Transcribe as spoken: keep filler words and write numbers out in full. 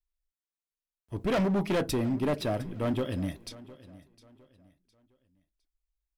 Opira mobuk rateng' gi rachar donjo e net.